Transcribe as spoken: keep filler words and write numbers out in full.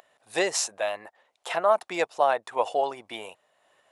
This, then, cannot be applied to a holy being.